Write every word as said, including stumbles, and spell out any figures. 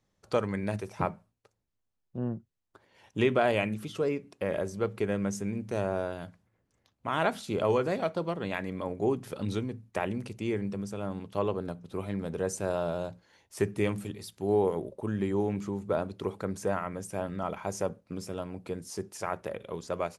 اكتر من انها تتحب. امم. ليه بقى؟ يعني في شوية آه، اسباب كده، مثلا انت ما اعرفش، هو ده يعتبر يعني موجود في انظمة تعليم كتير. انت مثلا مطالب انك بتروح المدرسة ست ايام في الاسبوع، وكل يوم شوف بقى بتروح كام ساعة، مثلا على حسب، مثلا ممكن ست ساعات او سبع